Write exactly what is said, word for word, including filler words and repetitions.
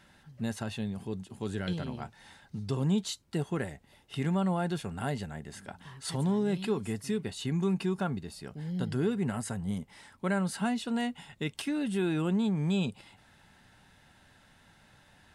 ね、最初に報じられたのが、えー、土日ってほれ昼間のワイドショーないじゃないですか。その上今日月曜日は新聞休刊日ですよ。だ土曜日の朝にこれあの最初ねきゅうじゅうよにんに